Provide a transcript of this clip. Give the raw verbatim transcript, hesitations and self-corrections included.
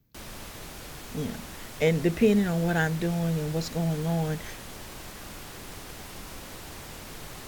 You know, and depending on what I'm doing and what's going on,